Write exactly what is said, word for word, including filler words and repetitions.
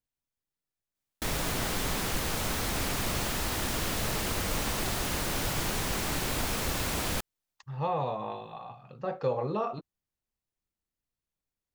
Ah, d'accord. Là,